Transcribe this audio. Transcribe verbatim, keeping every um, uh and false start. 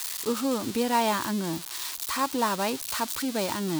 ओहो बेराया आङो, थाब लाबाय थाब फैबाय आङो।